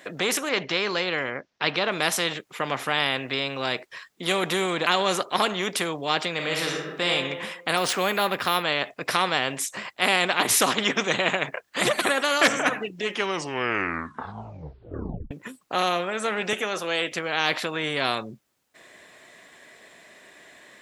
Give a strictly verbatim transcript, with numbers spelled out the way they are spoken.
Basically, a day later, I get a message from a friend being like, yo, dude, I was on YouTube watching the Mitch's thing, and I was scrolling down the comment the comments, and I saw you there. And I thought that was just a ridiculous way. Um, it was a ridiculous way to actually... Um,